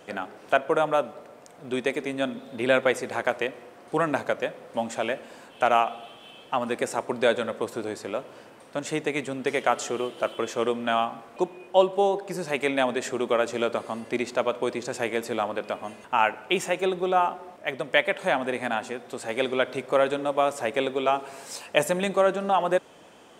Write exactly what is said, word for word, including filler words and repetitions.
কিনা। তারপরে আমরা দুই থেকে তিনজন ডিলার পাইছি ঢাকাতে, পুরান ঢাকাতে বংশালে, তারা আমাদেরকে সাপোর্ট দেওয়ার জন্য প্রস্তুত হয়েছিল। তখন সেই থেকে জুন থেকে কাজ শুরু, তারপরে শোরুম নেওয়া, খুব অল্প কিছু সাইকেল নিয়ে আমাদের শুরু করা ছিল তখন, তিরিশটা বা পঁয়ত্রিশটা সাইকেল ছিল আমাদের তখন। আর এই সাইকেলগুলা একদম প্যাকেট হয়ে আমাদের এখানে আসে, তো সাইকেলগুলা ঠিক করার জন্য বা সাইকেলগুলা অ্যাসেম্বলিং করার জন্য আমাদের